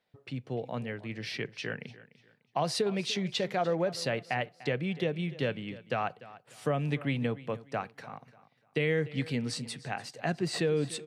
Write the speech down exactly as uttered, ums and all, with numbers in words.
people on their leadership journey. Also, make sure you check out our website at w w w dot from the green notebook dot com. There, you can listen to past episodes,